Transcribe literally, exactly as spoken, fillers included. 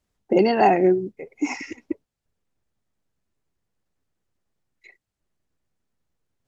Thế nên là